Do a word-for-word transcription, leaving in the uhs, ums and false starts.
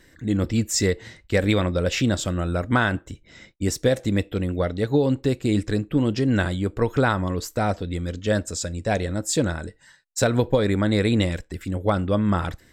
Le notizie che arrivano dalla Cina sono allarmanti. Gli esperti mettono in guardia Conte che il trentuno gennaio proclama lo stato di emergenza sanitaria nazionale, salvo poi rimanere inerte fino a quando a marzo